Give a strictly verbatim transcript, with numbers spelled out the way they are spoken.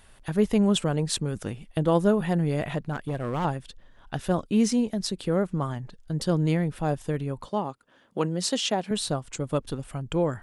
Everything was running smoothly, and although Henriette had not yet arrived, I felt easy and secure of mind until nearing five thirty o'clock, when Missus Shadd herself drove up to the front door.